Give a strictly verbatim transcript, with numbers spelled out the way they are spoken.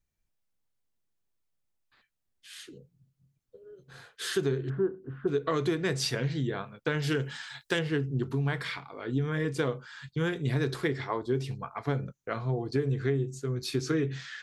是是的，是是的，哦，对，那钱是一样的，但是但是你就不用买卡了，因为叫因为你还得退卡，我觉得挺麻烦的。然后我觉得你可以这么去，所以